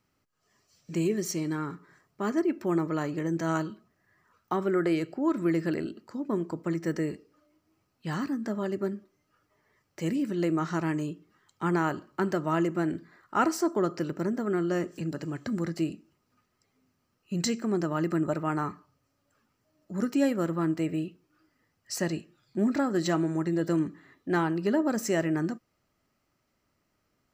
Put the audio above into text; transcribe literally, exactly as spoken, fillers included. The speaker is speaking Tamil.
தேவசேனா பதறிப்போனவளாய் எழுந்தாள். அவளுடைய கூர் விழிகளில் கோபம் கொப்பளித்தது. யார் அந்த வாலிபன்? தெரியவில்லை மகாராணி. ஆனால் அந்த வாலிபன் அரச குலத்தில் பிறந்தவன் அல்ல என்பது மட்டும் உறுதி. இன்றைக்கும் அந்த வாலிபன் வருவானா? உறுதியாய் வருவான் தேவி. சரி, மூன்றாவது ஜாமம் முடிந்ததும் நான் இளவரசியாரின் அந்த